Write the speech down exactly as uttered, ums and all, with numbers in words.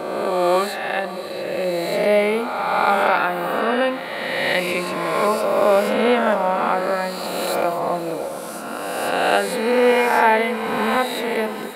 and say after I'm rolling and using my voice, hear my heart race on the wall. As we I have to get